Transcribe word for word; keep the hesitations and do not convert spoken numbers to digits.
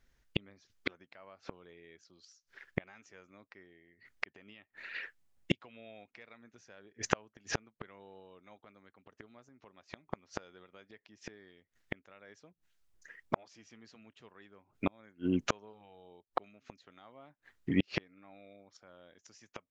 y me platicaba sobre sus ganancias, ¿no? que, que tenía y como qué herramientas estaba utilizando, pero no, cuando me compartió más información, cuando o sea, de verdad ya quise entrar a eso, no, sí, sí me hizo mucho ruido, ¿no? El todo cómo funcionaba y dije, no, o sea, esto sí está